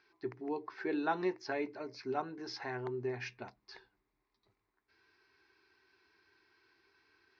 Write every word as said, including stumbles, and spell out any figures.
Magdeburg für lange Zeit als Landesherren der Stadt.